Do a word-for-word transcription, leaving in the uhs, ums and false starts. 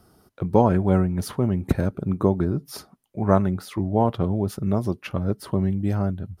A boy wearing a swimming cap and goggles running through water with another child swimming behind him.